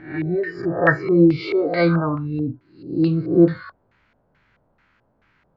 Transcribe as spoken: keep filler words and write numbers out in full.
si trasferisce ai nonni Inter